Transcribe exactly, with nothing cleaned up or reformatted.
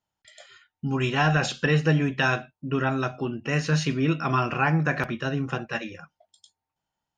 Morirà després de lluitar durant la contesa civil amb el rang de capità d'infanteria.